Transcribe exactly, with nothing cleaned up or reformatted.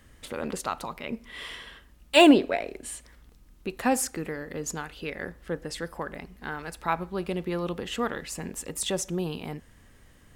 for them to stop talking. Anyways, because Scooter is not here for this recording, um, it's probably going to be a little bit shorter since it's just me and